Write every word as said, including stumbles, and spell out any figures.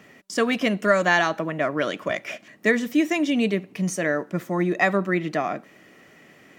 So we can throw that out the window really quick. There's a few things you need to consider before you ever breed a dog.